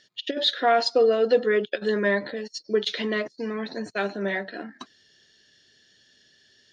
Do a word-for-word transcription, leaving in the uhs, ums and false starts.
Ships cross below the Bridge of the Americas, which connects North and South America.